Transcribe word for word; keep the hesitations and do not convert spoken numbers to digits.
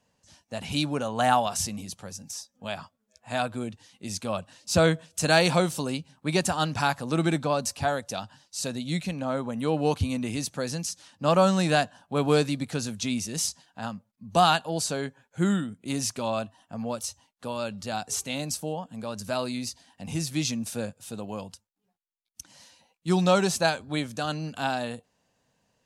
that he would allow us in his presence. Wow. How good is God? So today, hopefully, we get to unpack a little bit of God's character so that you can know when you're walking into his presence, not only that we're worthy because of Jesus, um, but also who is God and what God uh, stands for and God's values and his vision for, for the world. You'll notice that we've done uh,